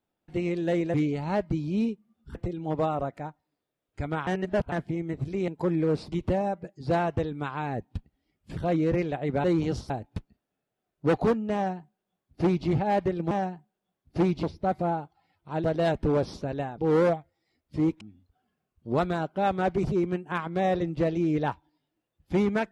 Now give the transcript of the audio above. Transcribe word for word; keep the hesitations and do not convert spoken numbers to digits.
هذه الليلة في هذه المباركة كما أنبتنا في مثلها كل كتاب زاد المعاد في خير العباد الصلاة، وكنا في جهاد الماء في مصطفى على الصلاة والسلام في وما قام به من أعمال جليلة في مكة